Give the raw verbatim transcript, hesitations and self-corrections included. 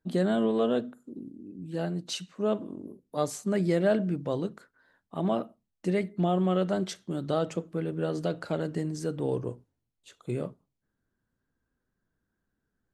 Genel olarak yani çipura aslında yerel bir balık ama direkt Marmara'dan çıkmıyor. Daha çok böyle biraz daha Karadeniz'e doğru çıkıyor.